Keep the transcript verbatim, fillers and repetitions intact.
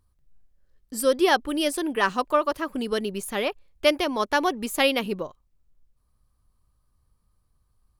যদি আপুনি এজন গ্ৰাহকৰ কথা শুনিব নিবিচাৰে তেন্তে মতামত বিচাৰি নাহিব